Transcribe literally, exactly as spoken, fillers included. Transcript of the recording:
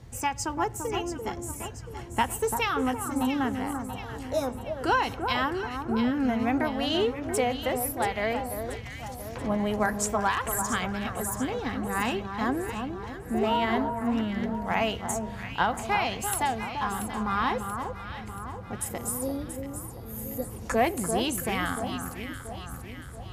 Satchel, what's the name of this? That's the sound. What's the name of it? Good. M. Mm, and remember, we did this letter when we worked the last time, and it was man, right? M. Man. Man. Right. Okay. So, um, Ahmad, what's this? Good Z sound.